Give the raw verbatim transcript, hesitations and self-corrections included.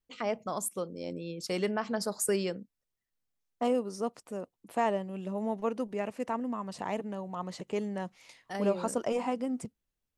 حياتنا اصلا، يعني شايليننا احنا شخصيا. ايوه بالظبط. فعلا، واللي هما برضو بيعرفوا يتعاملوا مع مشاعرنا ومع مشاكلنا. ولو ايوه. حصل اي حاجة انت